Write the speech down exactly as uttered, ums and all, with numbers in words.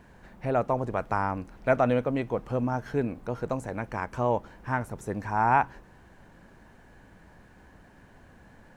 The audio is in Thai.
ให้เราต้องปฏิบัติตามและตอนนี้มันก็มีกฎเพิ่มมากขึ้นก็คือต้องใส่หน้ากากเข้าห้างสรรพสินค้า